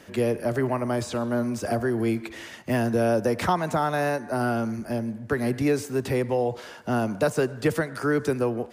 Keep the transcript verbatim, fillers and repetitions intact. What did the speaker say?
Get every one of my sermons every week, and uh, they comment on it um, and bring ideas to the table. Um, that's a different group than the